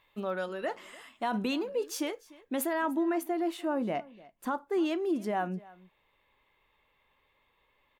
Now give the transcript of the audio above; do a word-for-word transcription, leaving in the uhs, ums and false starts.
oraları. Ya benim için mesela bu mesele şöyle. Tatlı yemeyeceğim